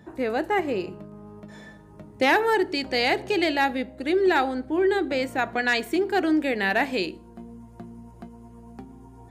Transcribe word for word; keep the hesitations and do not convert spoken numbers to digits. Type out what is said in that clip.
ठेवत आहे। त्यावरती तयार केलेला व्हिप क्रीम लावून पूर्ण बेस आपण आयसिंग करून घेणार आहे।